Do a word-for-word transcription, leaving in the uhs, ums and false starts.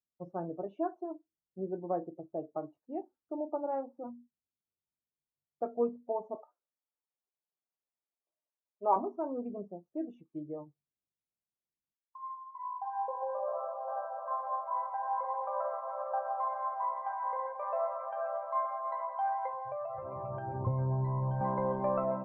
с вами прощаться. Не забывайте поставить пальчик вверх, кому понравился такой способ. Ну а мы с вами увидимся в следующих видео.